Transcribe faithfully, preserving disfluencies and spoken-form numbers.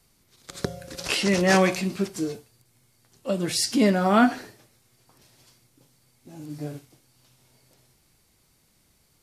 Okay, now we can put the other skin on. Now we've got